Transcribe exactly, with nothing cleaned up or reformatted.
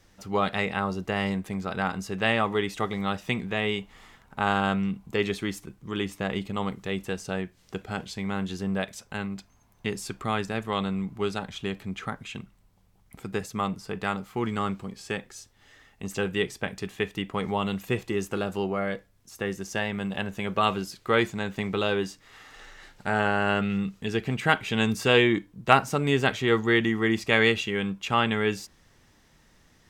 to work eight hours a day and things like that. And so they are really struggling. And I think they um, they just re- released their economic data, so the Purchasing Managers Index, and it surprised everyone and was actually a contraction for this month. So down at forty-nine point six instead of the expected fifty point one, and fifty is the level where it stays the same, and anything above is growth and anything below is um is a contraction. And so that suddenly is actually a really really scary issue, and China is